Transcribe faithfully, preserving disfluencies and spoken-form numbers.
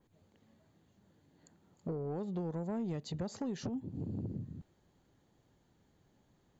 о здорово я тебя слышу